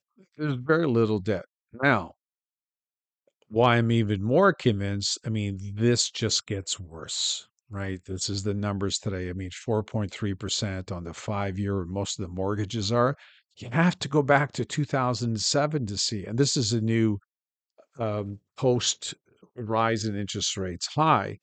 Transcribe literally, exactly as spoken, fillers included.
There's very little debt. Now, why I'm even more convinced, I mean, this just gets worse, right? This is the numbers today. I mean, four point three percent on the five-year, most of the mortgages are. You have to go back to two thousand seven to see. And this is a new um, post rise in interest rates high.